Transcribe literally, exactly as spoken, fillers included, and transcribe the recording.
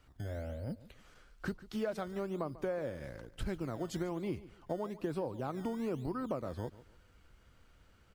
네. 급기야 작년 이맘때 퇴근하고 집에 오니 어머니께서 양동이에 물을 받아서